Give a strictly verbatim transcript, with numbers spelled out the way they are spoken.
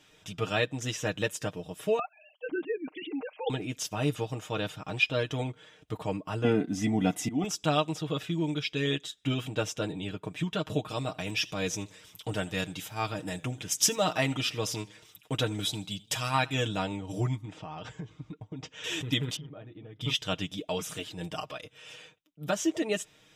Die bereiten sich seit letzter Woche vor. Das ist ja üblich in der Formel E zwei Wochen vor der Veranstaltung, bekommen alle Simulationsdaten zur Verfügung gestellt, dürfen das dann in ihre Computerprogramme einspeisen und dann werden die Fahrer in ein dunkles Zimmer eingeschlossen und dann müssen die tagelang Runden fahren und dem Team eine Energiestrategie ausrechnen dabei. Was sind denn jetzt